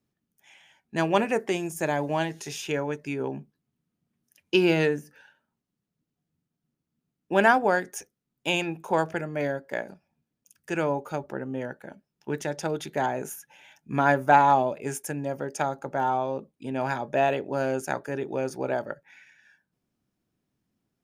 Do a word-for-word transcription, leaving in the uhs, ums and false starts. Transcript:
Now, one of the things that I wanted to share with you is when I worked in corporate America, good old corporate America, which I told you guys, my vow is to never talk about, you know, how bad it was, how good it was, whatever.